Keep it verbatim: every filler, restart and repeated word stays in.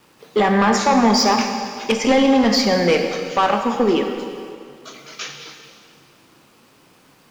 La más famosa es la eliminación del párrafo judío.